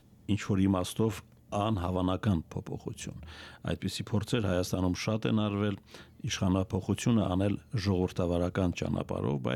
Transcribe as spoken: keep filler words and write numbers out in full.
ինչ որ իմաստով անհավանական փոփոխություն։ Այդպիսի փորձեր Հայաստանում շատ են արվել, իշխանափոխությունը անել ժողովրդավարական ճանապարհով,